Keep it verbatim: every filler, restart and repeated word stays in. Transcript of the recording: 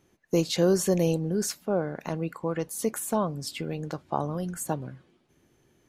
They chose the name Loose Fur and recorded six songs during the following summer.